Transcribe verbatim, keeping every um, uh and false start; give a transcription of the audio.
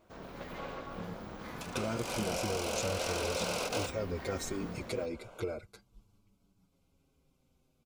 Clark nació en Los Ángeles, hija de Kathy y Craig Clark.